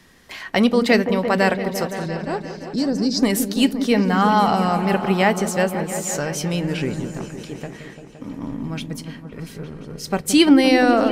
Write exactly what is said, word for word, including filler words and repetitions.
Они получают от него подарок пятьсот рублей, да? И различные скидки на э, мероприятия, связанные с э, семейной жизнью. Там какие-то, может быть, спортивные